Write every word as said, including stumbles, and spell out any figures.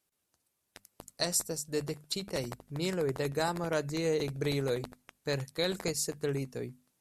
Estas detektitaj miloj da gamo-radiaj ekbriloj per kelkaj satelitoj.